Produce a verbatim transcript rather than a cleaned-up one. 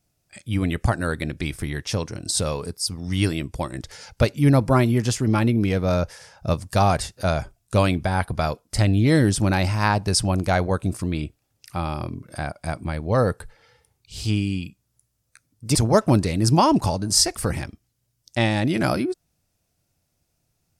you and your partner are going to be for your children. So it's really important. But, you know, Brian, you're just reminding me of a, of God, uh, going back about ten years when I had this one guy working for me, um, at, at my work. He did to work one day and his mom called in sick for him. And, you know, he was